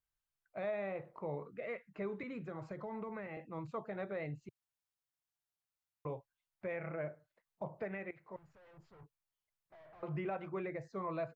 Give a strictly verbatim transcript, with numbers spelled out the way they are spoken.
Ecco, che, che utilizzano, secondo me, non so che ne pensi, per ottenere il consenso, eh, al di là di quelle che sono le